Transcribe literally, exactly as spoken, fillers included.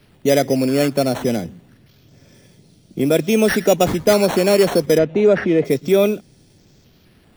y a la comunidad internacional. Invertimos y capacitamos en áreas operativas y de gestión